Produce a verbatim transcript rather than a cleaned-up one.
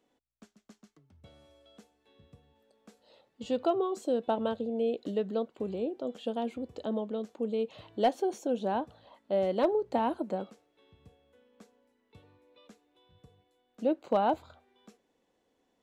Je commence par mariner le blanc de poulet, donc je rajoute à mon blanc de poulet la sauce soja, euh, la moutarde, le poivre,